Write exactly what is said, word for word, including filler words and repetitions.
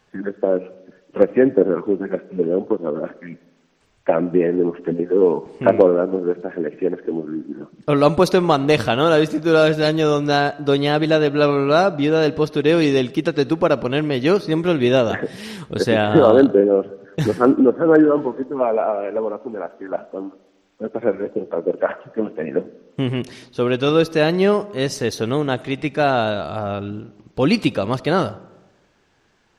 estas recientes del juez de Castilla y León, pues la verdad es que también hemos tenido que acordarnos de estas elecciones que hemos vivido. Os lo han puesto en bandeja, ¿no? La habéis titulado este año Doña, Doña Ávila de bla, bla, bla, viuda del postureo y del quítate tú para ponerme yo, siempre olvidada. O sea... Efectivamente, nos, nos, han, nos han ayudado un poquito a la, a la elaboración de las filas con estas elecciones tan cercanas que hemos tenido. Uh-huh. Sobre todo este año es eso, ¿no? Una crítica al... política, más que nada.